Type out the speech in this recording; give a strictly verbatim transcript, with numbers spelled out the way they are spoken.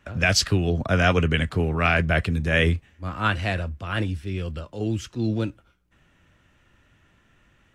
That's cool. Uh, that would have been a cool ride back in the day. My aunt had a Bonneville, the old school one.